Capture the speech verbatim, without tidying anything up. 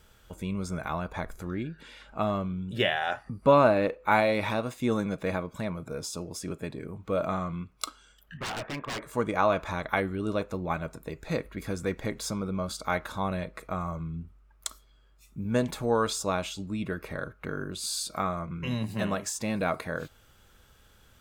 Thien was in the Ally Pack three. Um, yeah. But I have a feeling that they have a plan with this, so we'll see what they do. But um, but I think like for the Ally Pack, I really like the lineup that they picked because they picked some of the most iconic um, mentor slash leader characters um, mm-hmm. and like standout characters.